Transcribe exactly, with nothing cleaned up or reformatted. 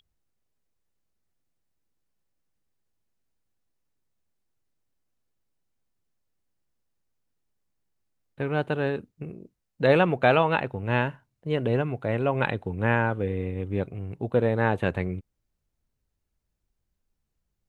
Thực ra tôi thấy đấy là một cái lo ngại của Nga. Tất nhiên đấy là một cái lo ngại của Nga về việc Ukraine trở thành